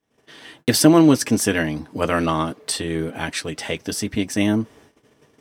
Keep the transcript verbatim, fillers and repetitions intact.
If someone was considering whether or not to actually take the C P exam,